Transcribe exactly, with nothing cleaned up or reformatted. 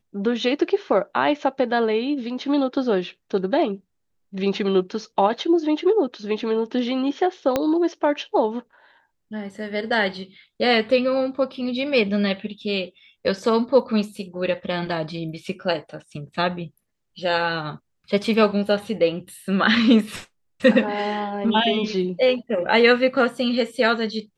do jeito que for. Ai, só pedalei vinte minutos hoje. Tudo bem. Vinte minutos, ótimos vinte minutos. Vinte minutos de iniciação num esporte novo. Ah, isso é verdade. E é, eu tenho um pouquinho de medo, né? Porque eu sou um pouco insegura para andar de bicicleta, assim, sabe? Já, já tive alguns acidentes, mas, Ah, mas entendi. é, então, aí eu fico assim receosa de